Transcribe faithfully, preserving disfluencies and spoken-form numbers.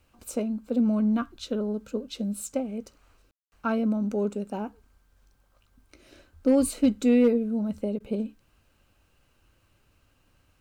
opting for a more natural approach instead. I am on board with that. Those who do aromatherapy